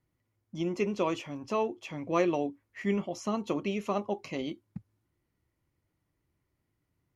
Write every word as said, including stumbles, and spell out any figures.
現正在長洲長貴路勸學生早啲返屋企